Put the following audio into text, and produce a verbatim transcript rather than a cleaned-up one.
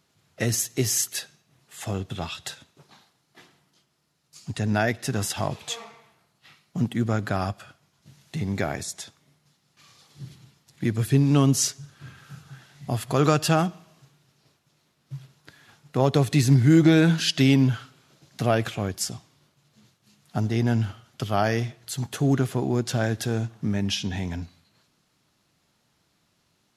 es ist vollbracht. Und er neigte das Haupt und übergab den Geist. Wir befinden uns auf Golgatha. Dort auf diesem Hügel stehen drei Kreuze, an denen drei zum Tode verurteilte Menschen hängen.